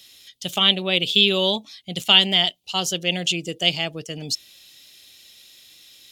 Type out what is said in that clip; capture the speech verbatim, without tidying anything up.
to find a way to heal and to find that positive energy that they have within themselves.